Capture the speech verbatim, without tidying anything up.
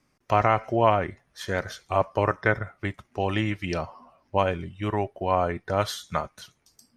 Paraguay shares a border with Bolivia, while Uruguay does not.